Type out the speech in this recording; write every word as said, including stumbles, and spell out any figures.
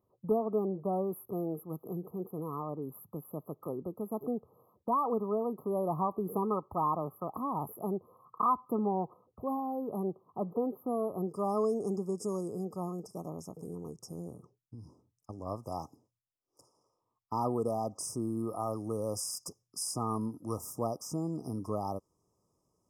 build in those things with intentionality specifically, because I think that would really create a healthy summer platter for us, and optimal play and adventure and growing individually and growing together as a family too. I love that. I would add to our list some reflection and gratitude.